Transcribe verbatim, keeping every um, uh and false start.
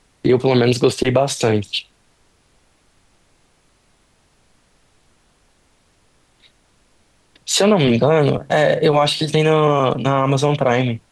Eu, pelo menos, gostei bastante. Se eu não me engano, é, eu acho que ele tem na, na Amazon Prime.